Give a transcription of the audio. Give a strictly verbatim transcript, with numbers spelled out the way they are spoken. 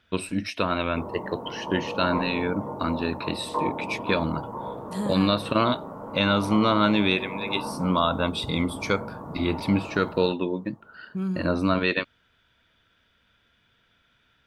Dostu üç tane ben tek atışta üç tane yiyorum. Ancak kesiyor. Küçük ya onlar. Ondan sonra en azından hani verimli geçsin madem şeyimiz çöp. Diyetimiz çöp oldu bugün. Hı En hı. azından verim